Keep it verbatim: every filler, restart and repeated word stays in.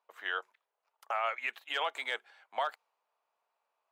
here. Uh, you, you're looking at Mark